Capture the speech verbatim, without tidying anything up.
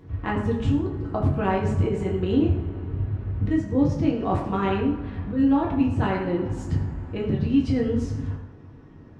As the truth of Christ is in me, this boasting of mine will not be silenced in the regions